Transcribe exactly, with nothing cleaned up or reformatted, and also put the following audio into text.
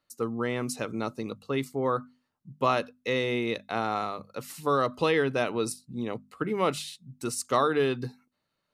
The Rams have nothing to play for, but a uh, for a player that was, you know, pretty much discarded